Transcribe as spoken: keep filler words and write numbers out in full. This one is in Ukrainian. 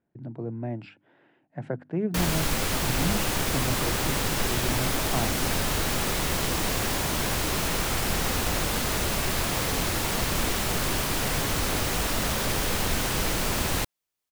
були менш ефективними, ніж демократичні країни Азії.